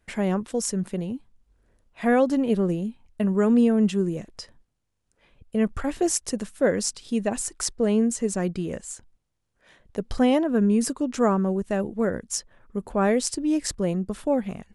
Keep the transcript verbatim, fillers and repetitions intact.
Triumphal Symphony, Harold in Italy, and Romeo and Juliet. In a preface to the first, he thus explains his ideas. The plan of a musical drama without words requires to be explained beforehand.